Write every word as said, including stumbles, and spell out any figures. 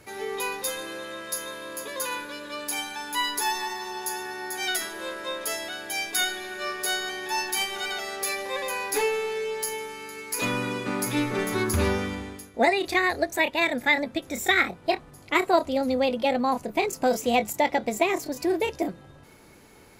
Well, H R, it looks like Adam finally picked a side. Yep, I thought the only way to get him off the fence post he had stuck up his ass was to evict him.